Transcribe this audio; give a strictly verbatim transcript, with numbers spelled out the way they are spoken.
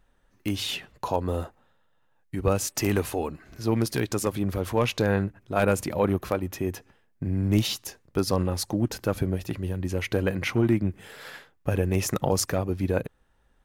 Ich komme übers Telefon. So müsst ihr euch das auf jeden Fall vorstellen. Leider ist die Audioqualität nicht besonders gut. Dafür möchte ich mich an dieser Stelle entschuldigen. Bei der nächsten Ausgabe wieder